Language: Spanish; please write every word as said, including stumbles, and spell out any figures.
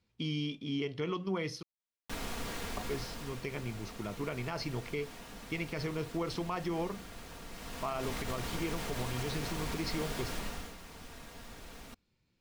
y, y entonces los nuestros pues no tengan ni musculatura ni nada, sino que tienen que hacer un esfuerzo mayor para lo que no adquirieron como niños en su nutrición, pues